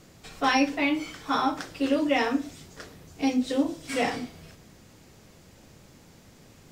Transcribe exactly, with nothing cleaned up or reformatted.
five and half kilogram into gram.